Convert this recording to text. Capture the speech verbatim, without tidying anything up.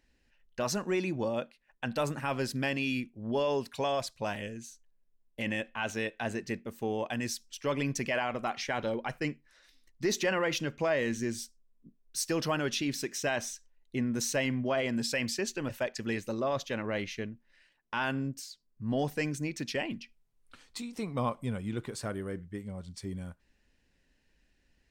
doesn't really work and doesn't have as many world-class players in it as it as it did before, and is struggling to get out of that shadow. I think this generation of players is still trying to achieve success in the same way, in the same system effectively as the last generation, and more things need to change. Do you think, Mark, you know, you look at Saudi Arabia beating Argentina,